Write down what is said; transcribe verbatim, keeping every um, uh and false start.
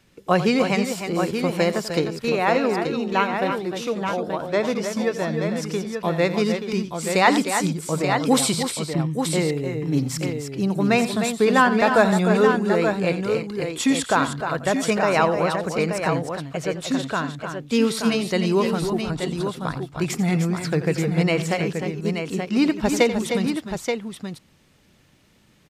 Og hele hans forfatterskab, det er jo en lang refleksion over, hvad vil det sige at være menneske, og hvad vil det særligt sige at være russisk, russisk menneske. I en roman som Spilleren, der gør han jo noget ud af, at, at, at tyskeren, og der tænker jeg jo også på danskeren, altså tyskeren, det er jo sådan en, der lever for en god pensionsopsparing. Det er ikke sådan, han udtrykker det, men altså et lille parcelhus,